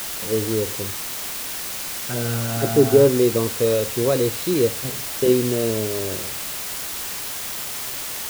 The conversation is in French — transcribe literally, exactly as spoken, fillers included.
Vas-y, ok. Euh... Un peu girly, donc euh, tu vois, les filles, c'est une. Euh...